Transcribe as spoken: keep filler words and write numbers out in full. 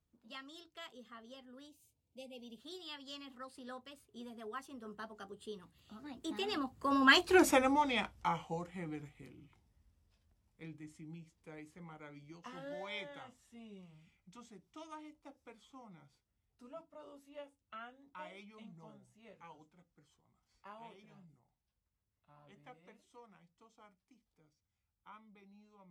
Yamilka y Javier Luis. Desde Virginia viene Rosy López y desde Washington Papo Capuchino. Oh y tenemos como maestro de ceremonia a Jorge Vergel, el decimista, ese maravilloso ah, poeta. Sí. Entonces, todas estas personas... ¿Tú los producías antes a ellos en no, conciertos? A otras personas. A, a ellos no. A Estas ver. personas, estos artistas, han venido a